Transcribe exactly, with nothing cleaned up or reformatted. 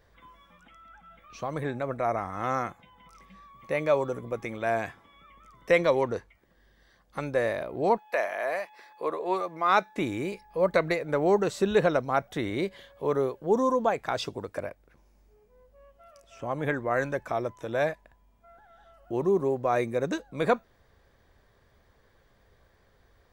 சுவாமிகள் என்ன பண்ணுறாராம், தேங்காய் ஓடு இருக்குது பார்த்தீங்களா, தேங்காய் ஓடு, அந்த ஓட்டை ஒரு மாற்றி ஓட்டை அப்படியே இந்த ஓடு சில்லுகளை மாற்றி ஒரு ஒரு ரூபாய் காசு கொடுக்குறார். சுவாமிகள் வாழ்ந்த காலத்தில் ஒரு ரூபாய்ங்கிறது மிக